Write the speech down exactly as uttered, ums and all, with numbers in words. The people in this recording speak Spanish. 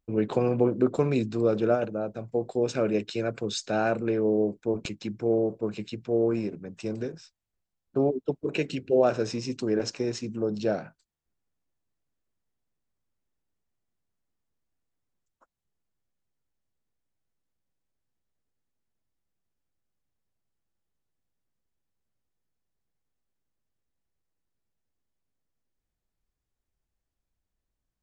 Voy con, voy, voy con mis dudas. Yo la verdad tampoco sabría quién apostarle o por qué equipo, por qué equipo ir, ¿me entiendes? ¿Tú, tú por qué equipo vas así si tuvieras que decirlo ya?